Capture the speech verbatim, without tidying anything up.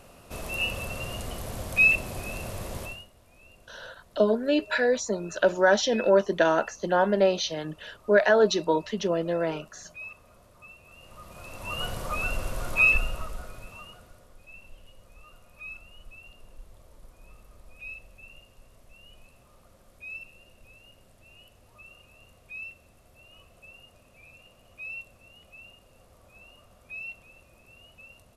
Only persons of Russian Orthodox denomination were eligible to join the ranks.